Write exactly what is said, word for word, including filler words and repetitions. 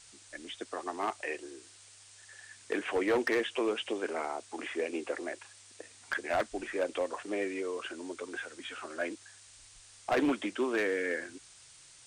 en este programa el, el follón que es todo esto de la publicidad en Internet. En general, publicidad en todos los medios, en un montón de servicios online. Hay multitud de,